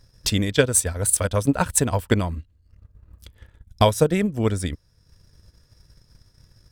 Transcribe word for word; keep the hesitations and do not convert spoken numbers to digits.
Teenager des Jahres zweitausendachtzehn aufgenommen. Außerdem wurde sie